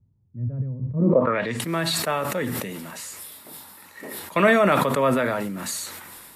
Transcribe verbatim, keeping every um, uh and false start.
メダルを取ることができましたと言っています。このようなことわざがあります。